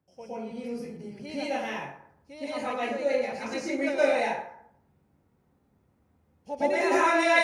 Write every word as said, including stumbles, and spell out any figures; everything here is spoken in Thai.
คนที่รู้สึกดีพี่นะฮะที่ทำอะไรที่ตัวเองอยากทำในชีวิตเลยอ่ะผมไม่ได้ทำเลย